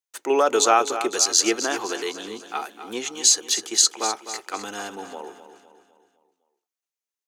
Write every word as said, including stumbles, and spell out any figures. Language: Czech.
Vplula do zátoky bez zjevného vedení a něžně se přitiskla k kamennému molu.